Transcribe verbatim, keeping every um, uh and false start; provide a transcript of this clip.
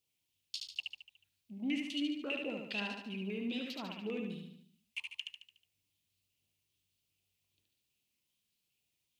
Bísí gbọ́dọ̀ ka ìwé mẹ́fà lónìí.